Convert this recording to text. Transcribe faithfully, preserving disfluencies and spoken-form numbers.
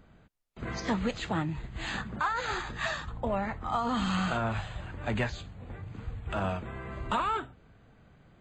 So which one? Ah! Or, oh. Uh, I guess, uh, ah!